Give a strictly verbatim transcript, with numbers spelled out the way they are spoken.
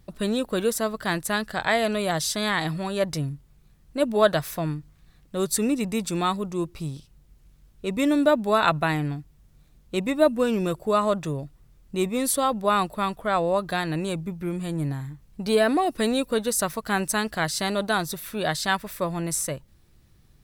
Ɔpanyin Kwadwo Safo Kantanka ayɛ no yɛ ahyɛn a ɛho yɛ den. Ne boɔ da fam, na otumi didi dwuma ahodoɔ pii. Ebinom bɛboa aban no, ebi bɛboa nnwumakuo ahodoɔ, na ebi nso aboa ankorankora a wɔwɔ Ghana ne Abibirim ha nyinaa. Deɛ ɛma Ɔpanyin Kwadwo Safo Kantanka ahyɛn no da nso firi ahyɛn foforɔ ho ne sɛ,